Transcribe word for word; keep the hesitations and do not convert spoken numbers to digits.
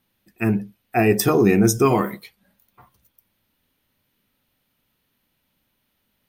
and Aetolian as Doric.